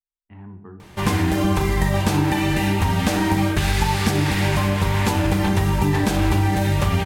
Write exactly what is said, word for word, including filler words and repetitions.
Amber.